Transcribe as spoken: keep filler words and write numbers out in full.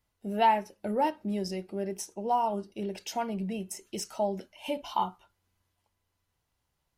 That rap music with its loud electronic beats is called hip hop.